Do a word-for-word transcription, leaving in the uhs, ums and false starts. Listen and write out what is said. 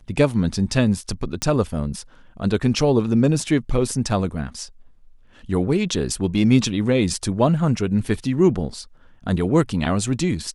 The government intends to put the telephones under control of the Ministry of Posts and Telegraphs. Your wages will be immediately raised to one hundred fifty rubles, and your working hours reduced.